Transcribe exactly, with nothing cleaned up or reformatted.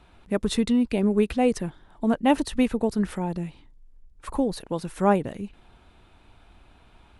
The opportunity came a week later, on that never-to-be-forgotten Friday. Of course it was a Friday.